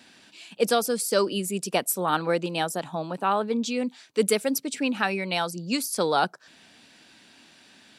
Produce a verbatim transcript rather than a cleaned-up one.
It's also so easy to get salon-worthy nails at home with Olive and June. The difference between how your nails used to look